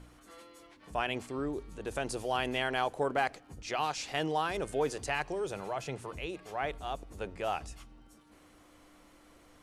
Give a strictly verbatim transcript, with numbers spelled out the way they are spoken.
Fighting through the defensive line there now, quarterback Josh Henline avoids the tacklers and rushing for eight right up the gut.